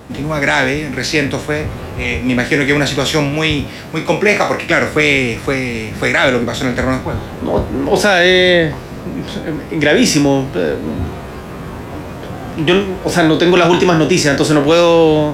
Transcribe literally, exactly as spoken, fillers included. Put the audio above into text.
Continúa grave, recién fue, eh, me imagino que es una situación muy, muy compleja, porque claro, fue, fue, fue grave lo que pasó en el terreno de juego. No, o sea, eh, gravísimo. Yo, o sea, no tengo las últimas noticias, entonces no puedo